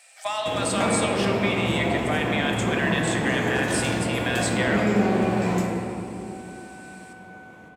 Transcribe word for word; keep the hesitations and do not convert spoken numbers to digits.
Follow us on social media. You can find me on Twitter and Instagram at C T Mascaro.